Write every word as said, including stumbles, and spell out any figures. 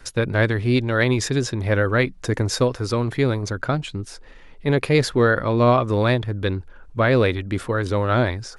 that neither he nor any citizen had a right to consult his own feelings or conscience in a case where a law of the land had been violated before his own eyes.